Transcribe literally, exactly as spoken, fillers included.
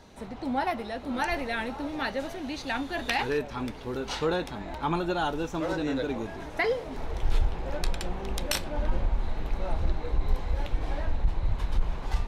ते तुम्हाला दिलं तुम्हाला दिलं आणि तुम्ही माझ्यापासून डिश लांब करताय. अरे थांब थोडं थोडं थांब आम्हाला जरा अर्ध संपू दे नंतर घेऊ. चल